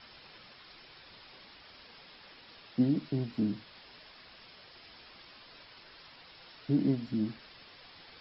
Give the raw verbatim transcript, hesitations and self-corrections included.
E E G E E G